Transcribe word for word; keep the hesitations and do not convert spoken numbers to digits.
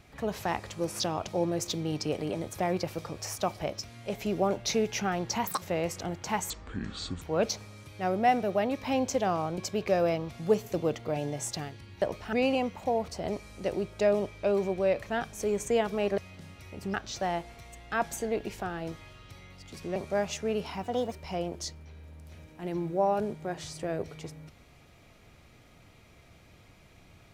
The effect will start almost immediately and it's very difficult to stop it. If you want to try and test first on a test piece of wood. Now remember, when you paint it on, to be going with the wood grain this time. It's really important that we don't overwork that. So you'll see I've made a little match there. It's absolutely fine. It's just lint brush really heavily with paint and in one brush stroke just